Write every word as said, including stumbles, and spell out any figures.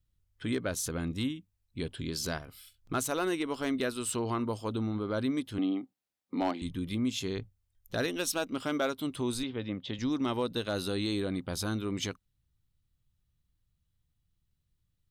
توی بسته‌بندی یا توی ظرف. مثلا اگه بخوایم گز و سوهان با خودمون ببریم میتونیم؟ ماهی دودی میشه؟ در این قسمت میخوایم براتون توضیح بدیم چجور مواد غذایی ایرانی پسند رو میشه